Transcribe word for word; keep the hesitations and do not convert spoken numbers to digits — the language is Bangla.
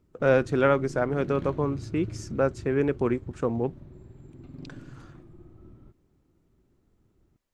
আ ছেলেরাও গেছে। আমি হয়তো তখন সিক্স বা সেভেন এ পড়ি খুব সম্ভব।